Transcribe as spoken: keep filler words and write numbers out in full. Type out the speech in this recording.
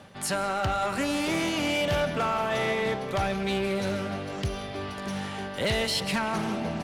Tarine, bleib bei mir. Ich kann